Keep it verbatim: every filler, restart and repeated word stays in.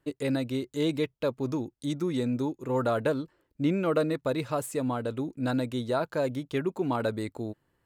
ಎನಗೆ ಏಗೆಟ್ಟಪುದು ಇದು ಎಂದು ರೋಡಾಡಲ್ ನಿನ್ನೊಡನೆ ಪರಿಹಾಸ್ಯ ಮಾಡಲು ನನಗೆ ಯಾಕಾಗಿ ಕೆಡುಕು ಮಾಡಬೇಕು?